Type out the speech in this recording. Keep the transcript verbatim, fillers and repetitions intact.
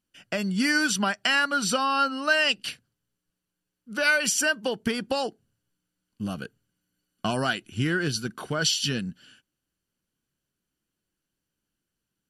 and use my Amazon link. Very simple, people. Love it. All right, here is the question.